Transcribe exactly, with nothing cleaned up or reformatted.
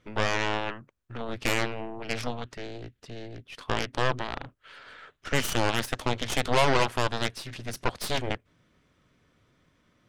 Bah, le week-end ou les jours où t'es, t'es- tu travailles pas, bah, plus euh, rester tranquille chez toi ou alors faire des activités sportives, mais